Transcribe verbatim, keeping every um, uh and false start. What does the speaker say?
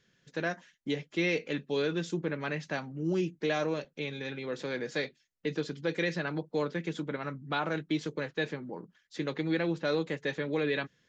y es que el poder de Superman está muy claro en el universo de D C. Entonces tú te crees en ambos cortes que Superman barra el piso con Steppenwolf, sino que me hubiera gustado que Steppenwolf le diera